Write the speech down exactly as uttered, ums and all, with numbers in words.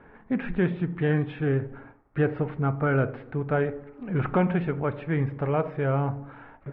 i trzydzieści pięć pieców na pelet. Tutaj już kończy się właściwie instalacja